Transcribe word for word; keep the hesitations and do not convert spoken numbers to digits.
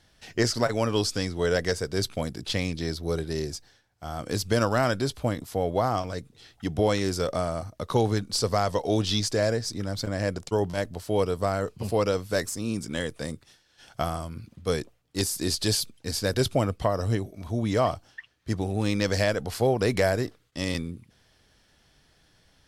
it's like one of those things where I guess at this point the change is what it is. Um, it's been around at this point for a while. Like your boy is a a, a COVID survivor O G status. You know what I'm saying? I had to throw back before the vi- before the vaccines and everything. Um, but it's it's just it's at this point a part of who, who we are. People who ain't never had it before, they got it, and